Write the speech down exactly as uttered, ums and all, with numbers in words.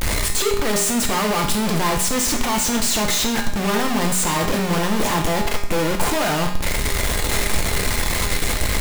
Two persons while walking divide so as to pass an obstruction, one on one side and one on the other. They will quarrel.